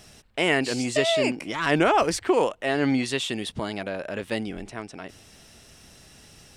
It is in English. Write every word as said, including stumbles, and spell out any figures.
And a musician. Sick. Yeah, I know. It's cool. And a musician who's playing at a at a venue in town tonight.